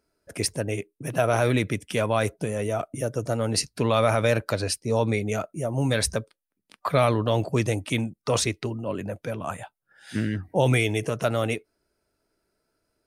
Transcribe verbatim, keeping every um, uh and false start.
niin vetää vähän ylipitkiä vaihtoja ja, ja tota no, niin sitten tullaan vähän verkkaisesti omiin ja, ja mun mielestä Granlund on kuitenkin tosi tunnollinen pelaaja mm. omiin, niin, tota no, niin